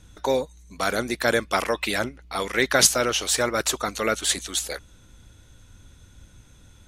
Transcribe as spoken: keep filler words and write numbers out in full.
Barandikaren parrokian aurre ikastaro sozial batzuk antolatu zituzten.